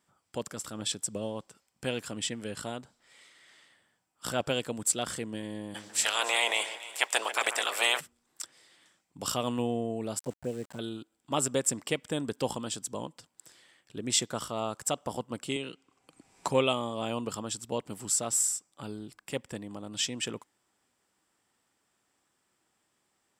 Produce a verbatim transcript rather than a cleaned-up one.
פודקאסט חמש אצבעות, פרק חמישים ואחת. אחרי הפרק המוצלח עם שרן ייני, קפטן מכבי תל אביב, בחרנו לעשות פרק על מה זה בעצם קפטן בתוך חמש אצבעות. למי שככה קצת פחות מכיר, כל הרעיון בחמש אצבעות מבוסס על קפטנים, על אנשים שלא...